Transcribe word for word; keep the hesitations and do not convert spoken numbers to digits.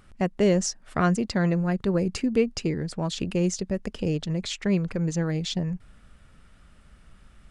At this, Phronsie turned and wiped away two big tears while she gazed up at the cage in extreme commiseration.